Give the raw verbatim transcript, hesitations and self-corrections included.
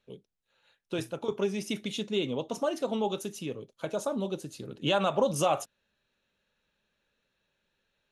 То есть такое произвести впечатление. Вот посмотрите, как он много цитирует. Хотя сам много цитирует. Я, наоборот, за